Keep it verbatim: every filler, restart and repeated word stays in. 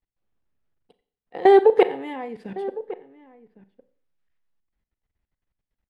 آه ممكن أعملها عادي، صح.